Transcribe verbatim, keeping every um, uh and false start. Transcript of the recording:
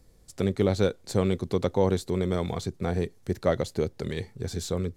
Sitten niin kyllä se, se on, niin kuin, tuota, kohdistuu nimenomaan sit näihin pitkäaikaistyöttömiin. Ja siis se on niin